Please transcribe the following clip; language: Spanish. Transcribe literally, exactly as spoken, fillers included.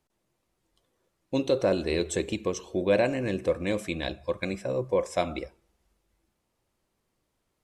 Un total de ocho equipos jugarán en el torneo final, organizado por Zambia.